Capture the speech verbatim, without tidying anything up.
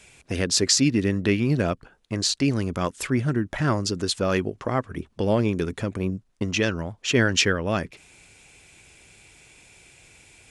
They had succeeded in digging it up and stealing about three hundred pounds of this valuable property belonging to the company in general, share and share alike.